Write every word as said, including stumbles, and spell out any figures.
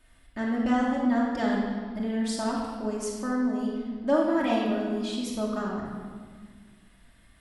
Amabel had not done, and in her soft voice, firmly, though not angrily, she spoke on.